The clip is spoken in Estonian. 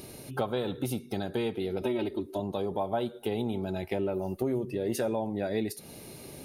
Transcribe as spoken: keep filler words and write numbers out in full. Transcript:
ikka veel pisikene beebi, aga tegelikult on ta juba väike inimene, kellel on tujud ja iseloom ja eelistus.